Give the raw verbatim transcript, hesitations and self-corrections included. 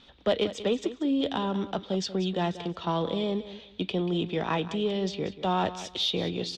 But it's basically um, a place where you guys can call in, you can leave your ideas, your thoughts, share your